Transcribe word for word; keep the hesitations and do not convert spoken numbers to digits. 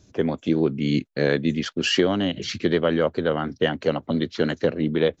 che motivo di, eh, di discussione, e si chiudeva gli occhi davanti anche a una condizione terribile